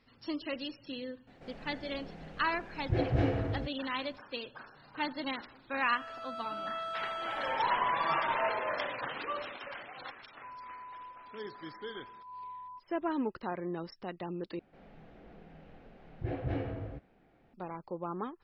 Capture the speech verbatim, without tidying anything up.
to introduce to you the President, our President of the United States, President Barack Obama. Please be seated. ሰባህ ሙክታርና ውስጥ አዳምጡ። ባራክ ኦባማ